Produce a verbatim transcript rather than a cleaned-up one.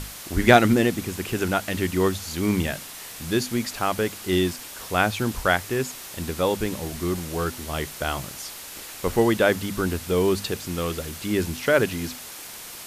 We've got a minute because the kids have not entered your Zoom yet. This week's topic is classroom practice and developing a good work-life balance. Before we dive deeper into those tips and those ideas and strategies,